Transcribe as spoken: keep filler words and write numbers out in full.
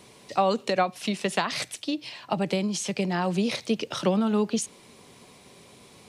Alter ab fünfundsechzig. Aber dann ist es ja genau wichtig, chronologisch